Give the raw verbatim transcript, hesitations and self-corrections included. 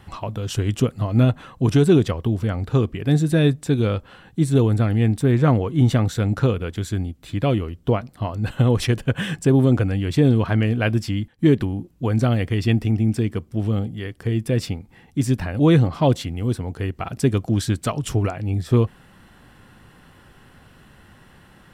好的水准。那我觉得这个角度非常特别，但是在这个一枝的文章里面，最让我印象深刻的就是你提到有一段，那我觉得这部分可能有些人如果还没来得及阅读文章，也可以先听听这个部分，也可以再请一枝谈。我也很好奇你为什么可以把这个故事找出来。你说